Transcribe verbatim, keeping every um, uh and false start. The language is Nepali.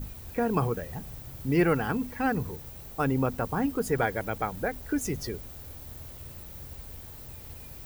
नमस्कार महोदय, मेरो नाम खान हो अनि म तपाईँको सेवा गर्न पाउँदा खुसी छु।